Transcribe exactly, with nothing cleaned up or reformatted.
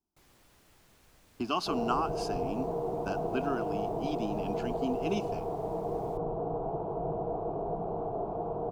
He's also not saying that literally eating and drinking anything.